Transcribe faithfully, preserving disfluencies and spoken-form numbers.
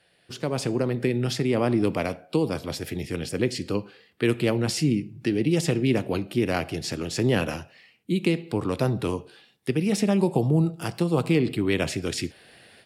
buscaba seguramente no sería válido para todas las definiciones del éxito, pero que aún así debería servir a cualquiera a quien se lo enseñara, y que, por lo tanto, debería ser algo común a todo aquel que hubiera sido exitoso.